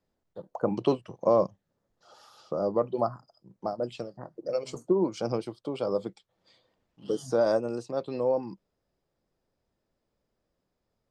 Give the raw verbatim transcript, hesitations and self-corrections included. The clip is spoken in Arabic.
كان بطولته اه. فبرضه ما ما عملش نجاح. انا ما شفتوش انا ما شفتوش على فكره. بس انا اللي سمعته ان هو